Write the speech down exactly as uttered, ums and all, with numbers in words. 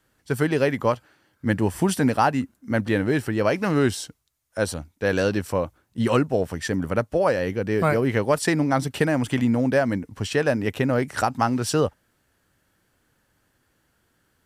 selvfølgelig rigtig godt. Men du har fuldstændig ret i, man bliver nervøs, fordi jeg var ikke nervøs, altså, da jeg lavede det for i Aalborg for eksempel, for der bor jeg ikke, og det, jo, I kan godt se, nogle gange så kender jeg måske lige nogen der, men på Sjælland, jeg kender jo ikke ret mange, der sidder.